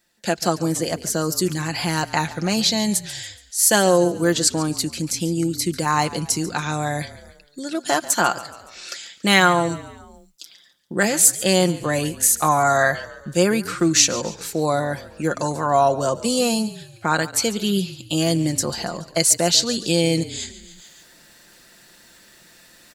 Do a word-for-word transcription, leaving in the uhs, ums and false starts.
Pep Talk Wednesday episodes do not have affirmations. So we're just going to continue to dive into our little pep talk. Now, rest and breaks are very crucial for your overall well-being, productivity, and mental health, especially in